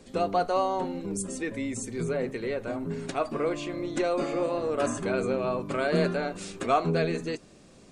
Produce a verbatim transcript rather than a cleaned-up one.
Что потом цветы срезает летом. А впрочем, я уже рассказывал про это. Вам дали здесь